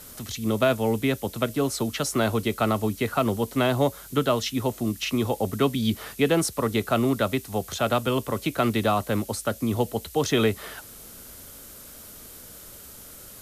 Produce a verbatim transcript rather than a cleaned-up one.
V říjnové volbě potvrdil současného děkana Vojtěcha Novotného do dalšího funkčního období. Jeden z proděkanů, David Vopřada, byl protikandidátem, ostatního podpořili.